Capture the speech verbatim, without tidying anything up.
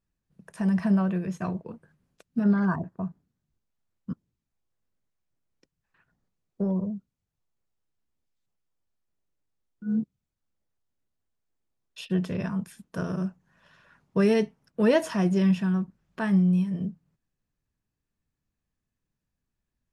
才能看到这个效果的。慢慢来吧。我嗯是这样子的，我也我也才健身了半年。